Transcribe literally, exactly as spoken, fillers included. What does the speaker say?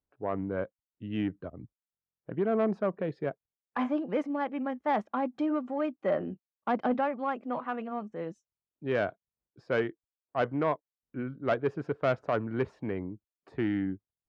one that you've done. Have you done unsolved case yet? I think this might be my first. I do avoid them. I, I don't like not having answers. Yeah. So I've not, like, this is the first time listening to